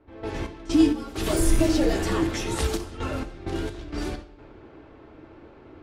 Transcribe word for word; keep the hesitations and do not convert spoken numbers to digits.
Team up for special attack.